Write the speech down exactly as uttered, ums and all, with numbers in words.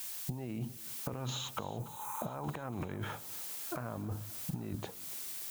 Ni yr ysgol ail ganrif am nid.